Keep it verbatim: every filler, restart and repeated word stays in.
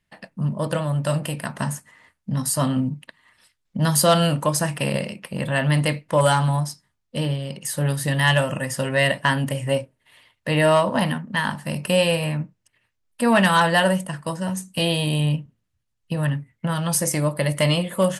otro montón que capaz no son, no son cosas que, que realmente podamos eh, solucionar o resolver antes de. Pero bueno, nada, Fe, qué, qué bueno hablar de estas cosas y, y bueno, no, no sé si vos querés tener hijos.